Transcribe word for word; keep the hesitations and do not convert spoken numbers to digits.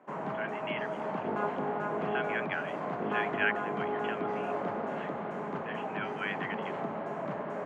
I didn't need her for some young guy said exactly what you're telling me.